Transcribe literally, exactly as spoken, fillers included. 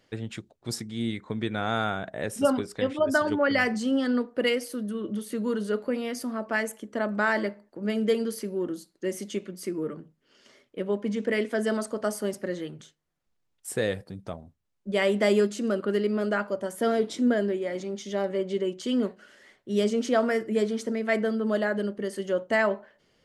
A gente conseguir combinar essas Vamos, coisas que a eu gente vou dar decidiu uma combinar. olhadinha no preço do- dos seguros. Eu conheço um rapaz que trabalha vendendo seguros, desse tipo de seguro. Eu vou pedir para ele fazer umas cotações pra gente. Certo, então. E aí daí eu te mando. Quando ele mandar a cotação, eu te mando e a gente já vê direitinho. E a gente, é uma- e a gente também vai dando uma olhada no preço de hotel.